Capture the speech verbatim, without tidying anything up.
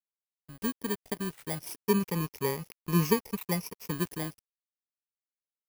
Dès que le premier flash émet un éclair, les autres flashs se déclenchent.